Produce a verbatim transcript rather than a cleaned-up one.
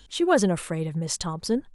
She wasn't afraid of Miss Thompson.